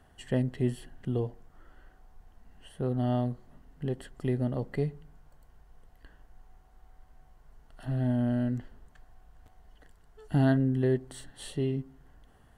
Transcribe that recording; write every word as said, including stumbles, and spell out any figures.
strength is low. So now let's click on OK, and and let's see